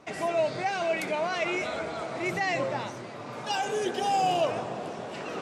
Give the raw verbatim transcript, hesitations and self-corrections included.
Eccolo, bravo Rico, vai, ritenta! Dai Rico!